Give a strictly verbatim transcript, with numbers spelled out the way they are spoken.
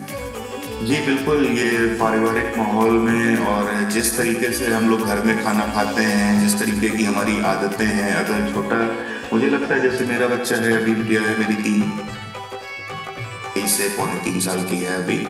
जी, बिल्कुल, ये पारिवारिक माहौल में और जिस तरीके से हम लोग घर में खाना खाते हैं, जिस तरीके की हमारी आदतें हैं, अगर छोटा मुझे लगता है जैसे मेरा बच्चा है, अभी बिटिया है मेरी तीन तेईस से पौने तीन साल की है अभी,